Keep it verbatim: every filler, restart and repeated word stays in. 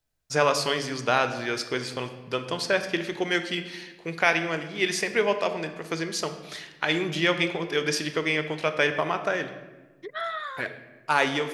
As relações e os dados e as coisas foram dando tão certo que ele ficou meio que com carinho ali e eles sempre voltavam nele pra fazer missão. Aí um dia alguém, eu decidi que alguém ia contratar ele pra matar ele. Aí eu